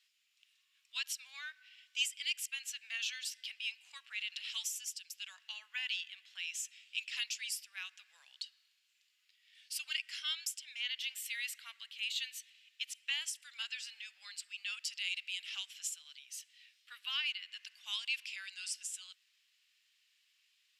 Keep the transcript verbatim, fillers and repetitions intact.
What's more, these inexpensive measures can be incorporated into health systems that are already in place in countries throughout the world. So when it comes to managing serious complications, it's best for mothers and newborns we know today to be in health facilities, provided that the quality of care in those facilities